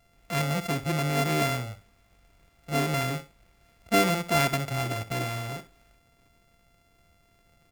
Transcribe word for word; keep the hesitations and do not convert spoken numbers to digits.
เอาแล้วแต่ที่มันไม่ได้ยังรู้ไหมที่มันกลายเป็นข่าวใหญ่ไปแล้ว